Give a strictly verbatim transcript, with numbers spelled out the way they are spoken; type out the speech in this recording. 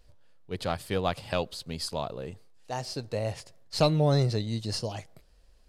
which I feel like helps me slightly. That's the best. Some mornings are you just like